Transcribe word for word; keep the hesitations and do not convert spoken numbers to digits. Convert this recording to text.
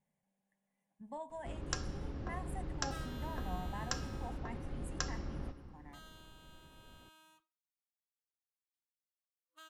بوگو ادیتینگ مغز تخمدان را برای تخمک‌ریزی تحریک می‌کند.